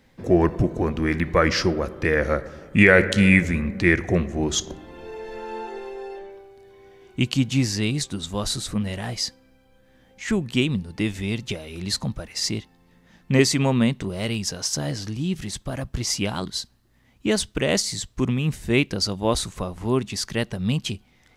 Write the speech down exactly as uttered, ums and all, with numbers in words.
corpo quando ele baixou à terra, e aqui vim ter convosco. E que dizeis dos vossos funerais? Julguei-me no dever de a eles comparecer. Nesse momento éreis assaz livres para apreciá-los, e as preces por mim feitas a vosso favor discretamente